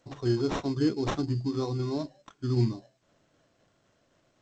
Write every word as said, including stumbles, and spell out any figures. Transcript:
entre les assemblées au sein du gouvernement Loum.